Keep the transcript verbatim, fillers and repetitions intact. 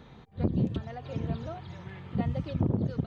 ప్రతి మండల కేంద్రంలో గంధకి ముక్కు